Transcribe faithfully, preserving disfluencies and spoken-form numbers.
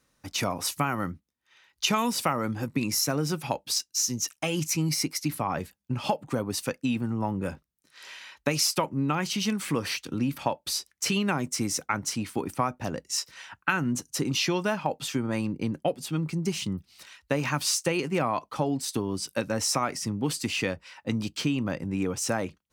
by Charles Farram. Charles Farram have been sellers of hops since eighteen sixty-five and hop growers for even longer. They stock nitrogen-flushed leaf hops, T ninety s and T forty-five pellets, and to ensure their hops remain in optimum condition, they have state-of-the-art cold stores at their sites in Worcestershire and Yakima in the U S A.